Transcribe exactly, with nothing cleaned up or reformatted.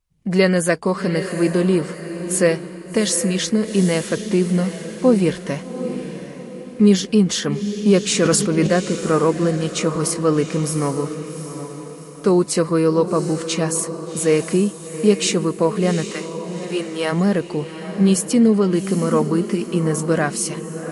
Для незакоханих в ідолів це теж смішно і неефективно, повірте. Між іншим, якщо розповідати про роблення чогось великим знову, то у цього йолопа був час, за який, якщо ви поглянете, він ні Америку, ні стіну великими робити і не збирався.